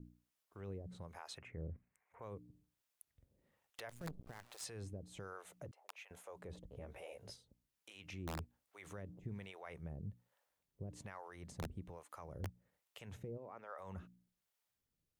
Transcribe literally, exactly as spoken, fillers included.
really excellent passage here. Quote, deference practices that serve attention-focused campaigns, for example, we've read too many white men, let's now read some people of color, can fail on their own